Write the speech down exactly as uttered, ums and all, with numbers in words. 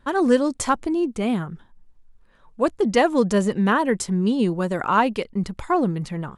on a little tuppenny dam. What the devil does it matter to me whether I get into Parliament or not?